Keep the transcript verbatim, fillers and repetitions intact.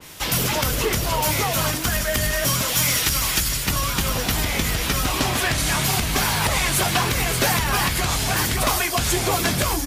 Tell me what you gonna do.